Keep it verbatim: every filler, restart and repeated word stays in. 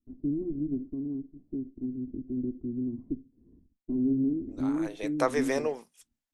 Uma vida só não é suficiente pra gente entender tudo, não. Talvez nem, nem Ah, a gente tá entender. vivendo